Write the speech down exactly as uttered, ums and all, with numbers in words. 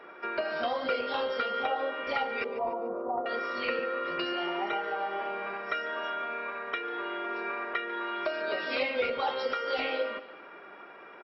Holding on to hope that we won't fall asleep inside. You're hearing what you say.